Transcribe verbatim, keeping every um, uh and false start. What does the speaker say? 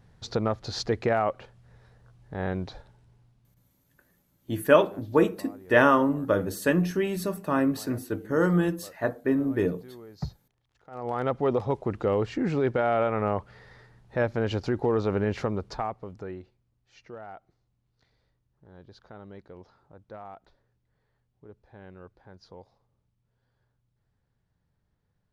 Just enough to stick out, and he felt weighted down by the centuries of time since the pyramids had been built. Kind of line up where the hook would go. It's usually about, I don't know, half an inch or three quarters of an inch from the top of the strap. And I just kind of make a, a dot with a pen or a pencil.